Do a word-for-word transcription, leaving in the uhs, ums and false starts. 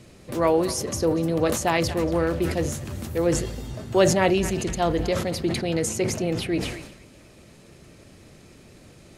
rows, so we knew what size we were, because there was was not easy to tell the difference between a sixty and three.